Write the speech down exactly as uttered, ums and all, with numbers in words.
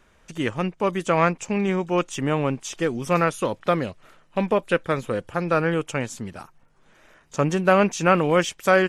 특히 헌법이 정한 총리 후보 지명 원칙에 우선할 수 없다며 헌법재판소에 판단을 요청했습니다. 전진당은 지난 오월 십사일